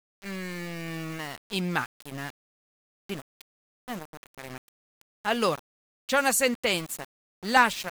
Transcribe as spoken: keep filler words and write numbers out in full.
mm, in macchina di notte. Allora, c'è una sentenza, lascia